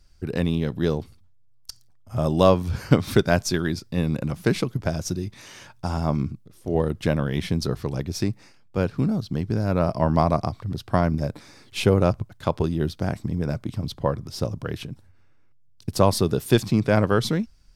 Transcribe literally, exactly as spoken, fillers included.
any uh, real uh, love for that series in an official capacity um, for Generations or for Legacy. But who knows? Maybe that uh, Armada Optimus Prime that showed up a couple years back, maybe that becomes part of the celebration. It's also the fifteenth anniversary